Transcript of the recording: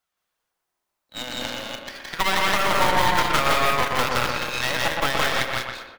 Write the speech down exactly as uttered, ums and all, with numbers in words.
Como é que